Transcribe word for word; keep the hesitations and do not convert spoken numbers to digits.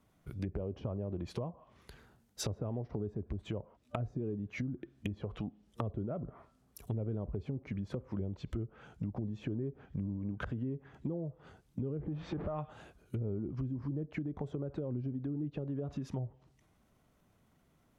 des périodes charnières de l'histoire. Sincèrement, je trouvais cette posture assez ridicule et surtout intenable. On avait l'impression que Ubisoft voulait un petit peu nous conditionner, nous, nous crier « Non, ne réfléchissez pas, euh, vous, vous n'êtes que des consommateurs, le jeu vidéo n'est qu'un divertissement ».